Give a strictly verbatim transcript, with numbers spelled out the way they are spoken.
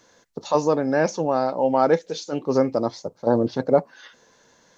بتحذر الناس وما وما عرفتش تنقذ انت نفسك، فاهم الفكره؟